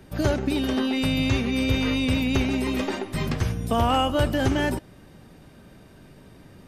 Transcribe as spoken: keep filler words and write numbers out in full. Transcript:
කපිල්ලි පාවද මැද